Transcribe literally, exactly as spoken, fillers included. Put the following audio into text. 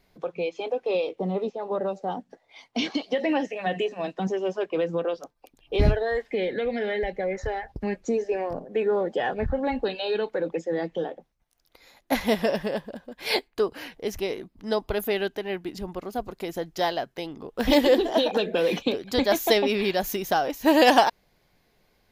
porque siento que tener visión borrosa, yo tengo astigmatismo, entonces eso que ves borroso. Y la verdad es que luego me duele la cabeza muchísimo. Digo, ya, mejor blanco y negro, pero que se vea claro. Tú, es que no prefiero tener visión borrosa porque esa ya la tengo. Exacto, de que... Yo ya sé vivir así, ¿sabes?